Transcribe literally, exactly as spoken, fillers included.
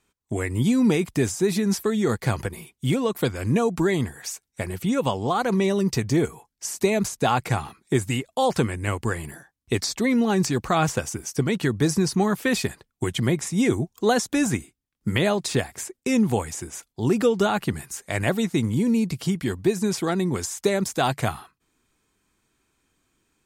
When you make decisions for your company, you look for the no-brainers. And if you have a lot of mailing to do, Stamps dot com is the ultimate no-brainer. It streamlines your processes to make your business more efficient, which makes you less busy. Mail checks, invoices, legal documents, and everything you need to keep your business running with Stamps dot com.